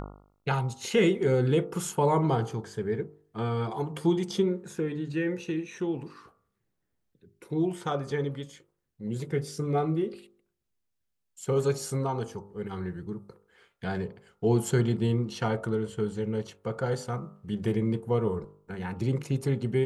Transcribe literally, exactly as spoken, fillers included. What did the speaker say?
Yani şey, e, Lepus falan ben çok severim. E, ama Tool için söyleyeceğim şey şu olur. Tool sadece hani bir müzik açısından değil, söz açısından da çok önemli bir grup. Yani o söylediğin şarkıların sözlerini açıp bakarsan bir derinlik var orada. Yani Dream Theater gibi